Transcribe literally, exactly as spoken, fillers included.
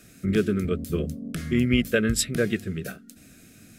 옮겨두는 것도 의미 있다는 생각이 듭니다.